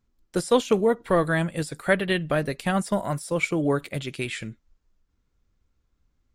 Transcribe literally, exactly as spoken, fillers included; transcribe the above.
The social work program is accredited by the Council on Social Work Education.